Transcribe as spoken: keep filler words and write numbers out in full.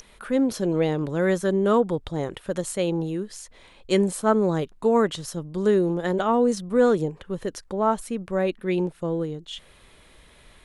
Crimson rambler is a noble plant for the same use, in sunlight gorgeous of bloom and always brilliant with its glossy bright green foliage.